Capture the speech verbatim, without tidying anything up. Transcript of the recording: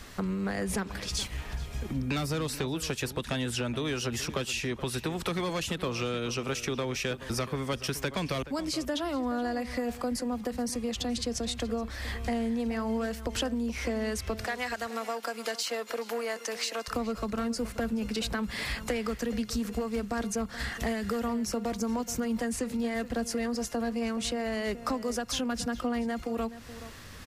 zamklić. Na zero z tyłu, trzecie spotkanie z rzędu. Jeżeli szukać pozytywów, to chyba właśnie to, że, że wreszcie udało się zachowywać czyste konto. Ale... Błędy się zdarzają, ale Lech w końcu ma w defensywie szczęście, coś czego nie miał w poprzednich spotkaniach. Adam Nawałka widać próbuje tych środkowych obrońców, pewnie gdzieś tam te jego trybiki w głowie bardzo gorąco, bardzo mocno, intensywnie pracują, zastanawiają się, kogo zatrzymać na kolejne pół roku.